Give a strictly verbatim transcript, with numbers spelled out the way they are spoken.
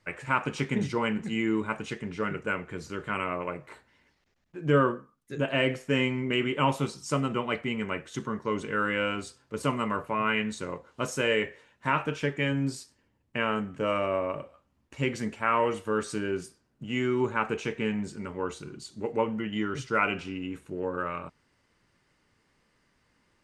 Like half the chickens join with you, half the chickens join with them because they're kind of like they're the egg thing maybe. And also some of them don't like being in like super enclosed areas, but some of them are fine. So let's say half the chickens and the pigs and cows versus you, half the chickens and the horses. What what would be your strategy for uh